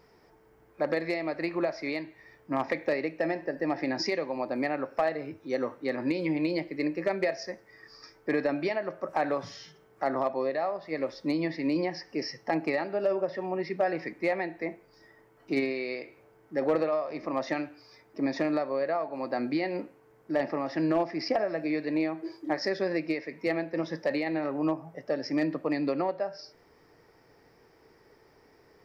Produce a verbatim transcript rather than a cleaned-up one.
La pérdida de matrícula, si bien nos afecta directamente al tema financiero, como también a los padres y a los, y a los niños y niñas que tienen que cambiarse, pero también a los, a los, a los apoderados y a los niños y niñas que se están quedando en la educación municipal. Efectivamente, eh, de acuerdo a la información que menciona el apoderado, como también la información no oficial a la que yo he tenido acceso, es de que efectivamente no se estarían en algunos establecimientos poniendo notas